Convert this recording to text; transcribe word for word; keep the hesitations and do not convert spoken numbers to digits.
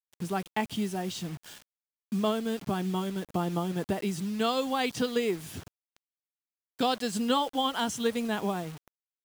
It was like accusation, moment by moment by moment. That is no way to live. God does not want us living that way.